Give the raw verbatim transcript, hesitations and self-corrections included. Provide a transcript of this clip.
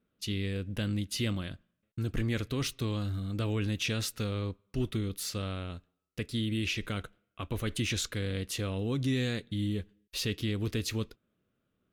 данной темы. Например, то, что довольно часто путаются такие вещи, как апофатическая теология и всякие вот эти вот